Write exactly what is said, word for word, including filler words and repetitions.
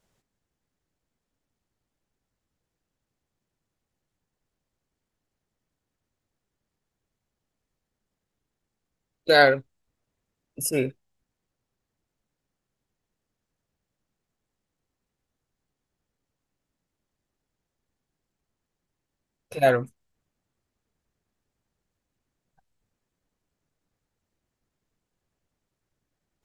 Claro, sí. Claro.